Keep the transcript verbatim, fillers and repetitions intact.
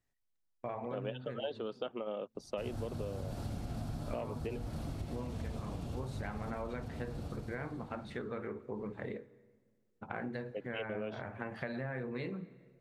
فعموما طب يا اخي ممكن. ماشي، بس احنا في الصعيد برضه صعب اه الدنيا. ممكن اه بص يا عم، انا اقول لك حته بروجرام محدش يقدر يرفضه الحقيقه. عندك ادينا يا باشا. آه، هنخليها يومين.